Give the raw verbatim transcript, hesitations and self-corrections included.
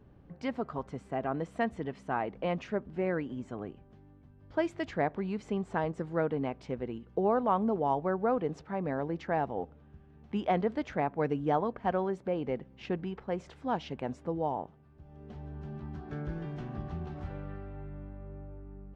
Difficult to set on the sensitive side and trip very easily. Place the trap where you've seen signs of rodent activity or along the wall where rodents primarily travel. The end of the trap where the yellow petal is baited should be placed flush against the wall.